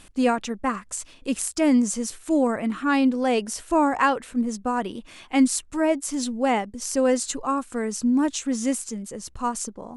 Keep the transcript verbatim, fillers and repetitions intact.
The otter backs, extends his fore and hind legs far out from his body, and spreads his web so as to offer as much resistance as possible.